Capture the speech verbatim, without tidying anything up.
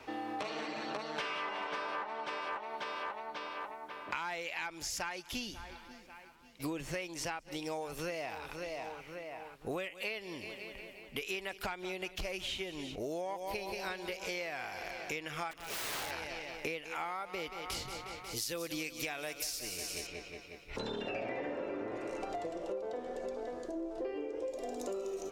I am Psyche. Good things happening over there. We're in the inner communication, walking on the air, in hot air, in orbit, zodiac galaxy.